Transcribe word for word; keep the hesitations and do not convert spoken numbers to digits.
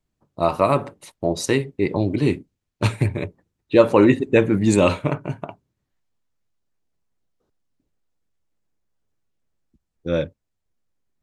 Arabe, français et anglais. Tu vois, pour lui, c'était un peu bizarre. Ouais.